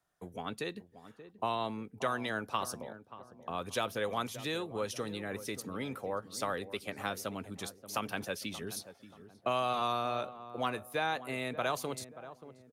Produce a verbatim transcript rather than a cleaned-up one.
wanted, um, darn near impossible. Uh, the jobs that I wanted to do was join the United States Marine Corps. Sorry, they can't have someone who just sometimes has seizures. Uh, wanted that, and but I also went to